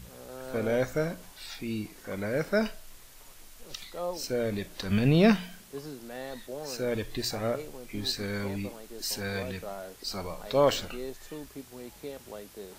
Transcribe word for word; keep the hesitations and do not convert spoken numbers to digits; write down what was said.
ثلاثة في ثلاثة سالب تمانية سالب تسعة يساوي سالب سبعتاشر.